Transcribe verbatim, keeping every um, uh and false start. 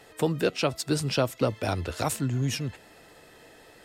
vom Wirtschaftswissenschaftler Bernd Raffelhüschen